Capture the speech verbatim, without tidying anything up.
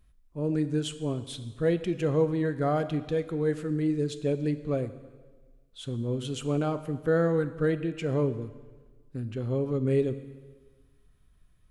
only this once, and pray to Jehovah your God to take away from me this deadly plague." So Moses went out from Pharaoh and prayed to Jehovah. Then Jehovah made a